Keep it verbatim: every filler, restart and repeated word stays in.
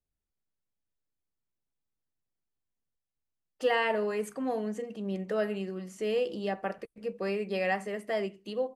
Claro, es como un sentimiento agridulce y aparte que puede llegar a ser hasta adictivo